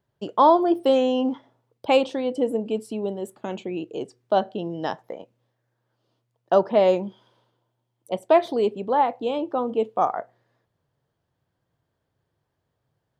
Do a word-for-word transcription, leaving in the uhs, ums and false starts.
The only thing patriotism gets you in this country is fucking nothing. Okay? Especially if you're black, you ain't gonna get far.